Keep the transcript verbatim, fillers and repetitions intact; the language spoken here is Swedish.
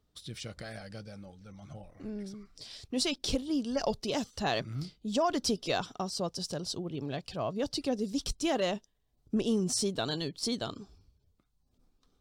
måste försöka äga den ålder man har. Mm. Liksom. Nu säger Krille åttioett här. Mm. Ja, det tycker jag. Alltså att det ställs orimliga krav. Jag tycker att det är viktigare med insidan än utsidan.